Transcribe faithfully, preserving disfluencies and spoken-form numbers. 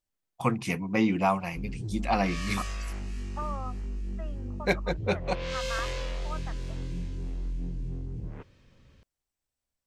คนเขียนมันไปอยู่ดาวไหนไม่ถึงคิดอะไรอย่างนี้หรอกเออจริงคนเป็นคนเขียนในฐานะคือโคตรแบบ